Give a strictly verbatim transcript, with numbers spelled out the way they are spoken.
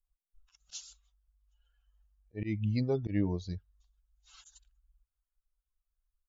Регина грезы.